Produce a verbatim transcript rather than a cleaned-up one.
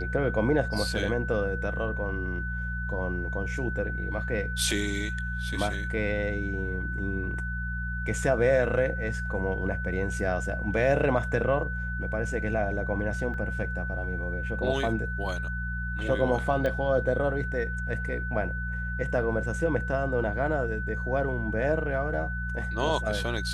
que creo que combinas como ese sí. elemento de terror con, con, con shooter, y más que sí, sí, más sí. que y, y, que sea V R, es como una experiencia, o sea, un V R más terror, me parece que es la, la combinación perfecta para mí, porque yo como muy fan de bueno, yo como bueno. fan de juegos de terror, viste, es que, bueno, esta conversación me está dando unas ganas de, de jugar un V R ahora. No, no que son